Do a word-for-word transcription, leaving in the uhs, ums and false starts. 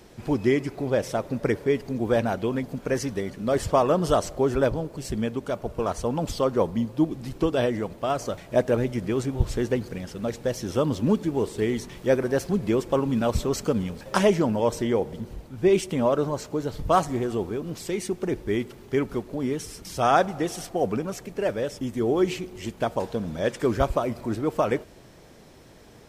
poder de conversar com o prefeito, com o governador, nem com o presidente. Nós falamos as coisas, levamos conhecimento do que a população, não só de Albim, do, de toda a região passa, é através de Deus e vocês da imprensa. Nós precisamos muito de vocês e agradeço muito Deus para iluminar os seus caminhos. A região nossa e Albim, vez tem horas umas coisas fáceis de resolver. Eu não sei se o prefeito, pelo que eu conheço, sabe desses problemas que atravessam. E de hoje está faltando médico, eu já falei, inclusive eu falei